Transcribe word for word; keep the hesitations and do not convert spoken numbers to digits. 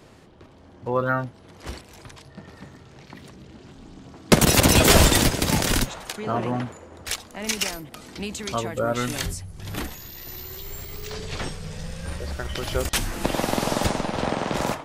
Bullet down. Reloading. One. Enemy down. Need to recharge my shields. Let's push up.